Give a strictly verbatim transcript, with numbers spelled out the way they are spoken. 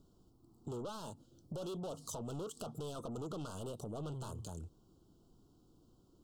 หรือว่าบริบทของมนุษย์กับแมวกับมนุษย์กับหมาเนี่ยผมว่ามันต่างกัน